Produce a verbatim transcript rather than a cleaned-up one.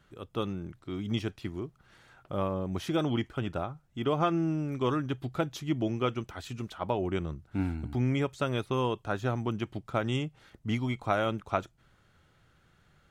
어떤 그 이니셔티브, 어, 뭐 시간은 우리 편이다. 이러한 거를 이제 북한 측이 뭔가 좀 다시 좀 잡아오려는 음. 북미 협상에서 다시 한번 이제 북한이 미국이 과연 과